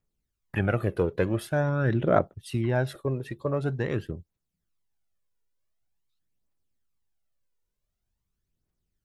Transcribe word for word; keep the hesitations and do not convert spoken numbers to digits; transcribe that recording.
Primero que todo, ¿te gusta el rap? ¿Sí, has con- sí conoces de eso?